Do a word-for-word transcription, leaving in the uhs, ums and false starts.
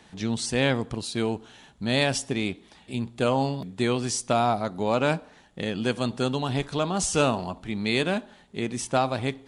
de um servo para o seu mestre. Então, Deus está agora é, levantando uma reclamação. A primeira, ele estava re-